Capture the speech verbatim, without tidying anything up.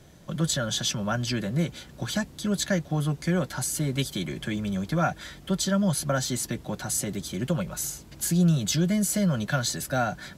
どちらの車種も満充電でごひゃっキロ近い航続距離を達成できているという意味においては、どちらも素晴らしいスペックを達成できていると思います。次に充電性能に関してですが、